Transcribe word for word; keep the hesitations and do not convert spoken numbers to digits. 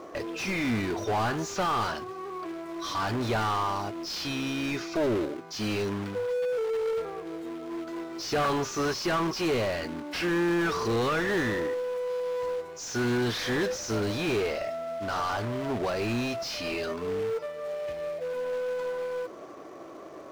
聚还散，寒鸦栖复惊。相思相见知何日？此时此夜难为情。